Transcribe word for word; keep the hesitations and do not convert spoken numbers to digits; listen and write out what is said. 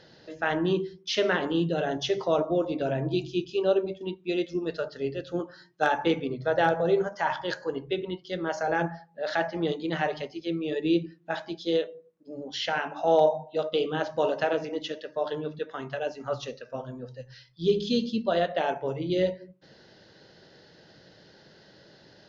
فنی چه معنی دارن، چه کاربردی دارن، یکی یکی اینا رو میتونید بیارید رو متاتریدتون و ببینید و درباره اینها تحقیق کنید. ببینید که مثلا خط میانگین حرکتی که میارید وقتی که شمع‌ها یا قیمت بالاتر از اینه چه اتفاقی میفته، پایینتر از اینها چه اتفاقی میفته. یکی یکی باید درباره